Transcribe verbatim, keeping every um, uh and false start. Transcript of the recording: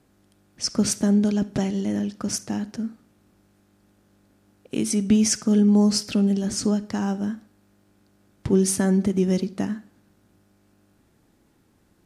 scostando la pelle dal costato. Esibisco il mostro nella sua cava, pulsante di verità.